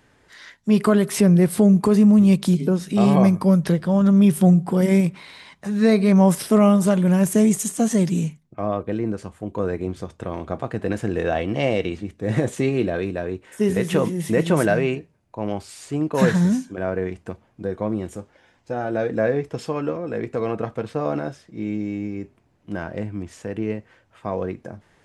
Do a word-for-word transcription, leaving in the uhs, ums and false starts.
mi colección de Funkos y muñequitos y me Ah, encontré con mi Funko de, de Game of Thrones. ¿Alguna vez he visto esta serie? oh, qué lindo esos Funko de Games of Thrones. Capaz que tenés el de Daenerys, ¿viste? Sí, la vi, la vi. Sí, De sí, sí, hecho, sí, de sí, hecho sí, me la sí. vi como cinco veces, Ajá. me la habré visto, del comienzo. O sea, la, la he visto solo, la he visto con otras personas y nada, es mi serie favorita.